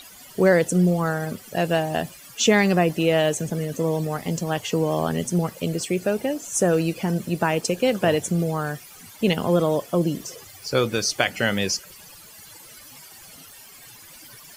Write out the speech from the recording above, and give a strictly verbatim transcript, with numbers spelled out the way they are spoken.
where it's more of a sharing of ideas and something that's a little more intellectual and it's more industry focused. So you can, you buy a ticket, cool. but it's more, you know, a little elite. So the spectrum is